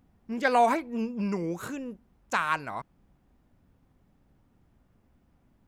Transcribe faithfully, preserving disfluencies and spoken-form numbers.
มึงจะรอให้หนูขึ้นจานเหรอ